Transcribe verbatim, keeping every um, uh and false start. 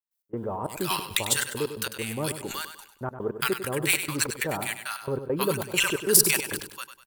எங்க ஆபீஸ் பார்க்கவே பயமா இருக்கும். நான் அவர்கிட்ட ஏதாவது கேள்வி கேட்டா அவர் கையில மனசு எடுத்து